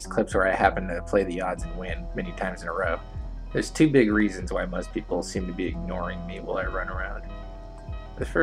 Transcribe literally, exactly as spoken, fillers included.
clips where I happen to play the odds and win many times in a row. There's two big reasons why most people seem to be ignoring me while I run around. The first